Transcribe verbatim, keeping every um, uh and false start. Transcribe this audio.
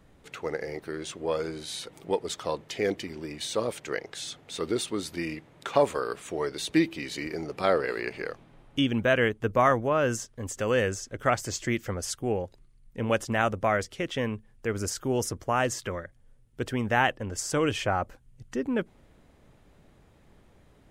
Twin Anchors was what was called Tanty Lee soft drinks. So this was the cover for the speakeasy in the bar area here. Even better, the bar was, and still is, across the street from a school. In what's now the bar's kitchen, there was a school supplies store. Between that and the soda shop, it didn't...